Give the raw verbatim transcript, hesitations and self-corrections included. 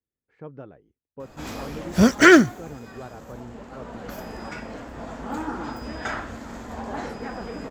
शब्दलाई पछि अङ्ग्रेजीकरणद्वारा पनि